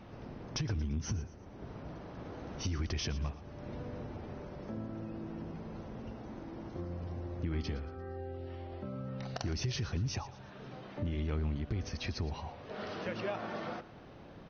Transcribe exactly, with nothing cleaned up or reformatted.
这个名字意味着什么？意味着有些事很小，你也要用一辈子去做好。小徐，